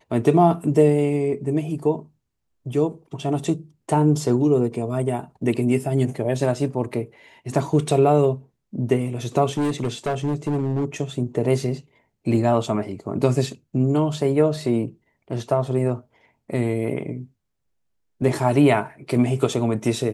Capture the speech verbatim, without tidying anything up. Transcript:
El tema de, de México, yo, o sea, no estoy tan seguro de que vaya, de que en diez años que vaya a ser así, porque está justo al lado de los Estados Unidos y los Estados Unidos tienen muchos intereses ligados a México. Entonces, no sé yo si los Estados Unidos eh, dejaría que México se convirtiese